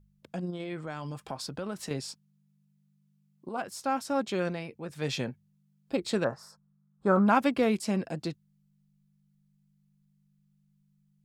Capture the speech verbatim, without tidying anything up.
a new realm of possibilities. Let's start our journey with vision. Picture this. You're navigating a di-